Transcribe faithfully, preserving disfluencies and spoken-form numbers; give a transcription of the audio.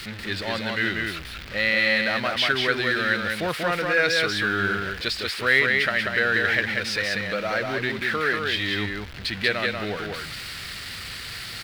is on the move. And I'm not sure whether you're in the forefront of this or you're just afraid and trying to bury your head in the sand, but I would encourage you to get on board.